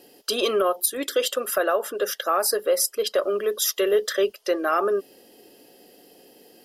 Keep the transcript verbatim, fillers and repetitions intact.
Die in Nord-Süd-Richtung verlaufende Straße westlich der Unglücksstelle trägt den Namen